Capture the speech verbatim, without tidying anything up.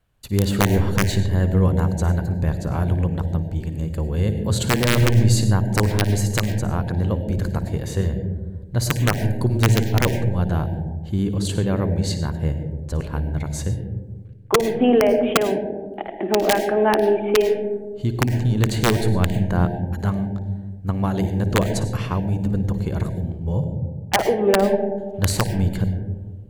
S B S Radio hakan sin hai biro nak cha nak pek cha alung lom nak tam pi kan ngai ka we Australia ro mi sinak chau han le si chang cha kan ne lom pi tak tak he ase na sak nak kum je je aro puada hi Australia ro mi sinak he chau han rak se kum ti le cheu no a kanga mi se hi kum ti le cheu chunga hin ta adang nang ma le na to cha ha mi te ban to ki arak um mo a um lo na sok mi khat